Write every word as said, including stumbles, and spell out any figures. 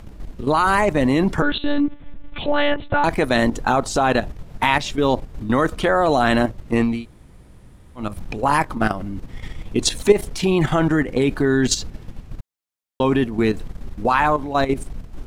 live and in-person Plant Stock event outside of Asheville, North Carolina, in the town of Black Mountain. It's fifteen hundred acres loaded with wildlife,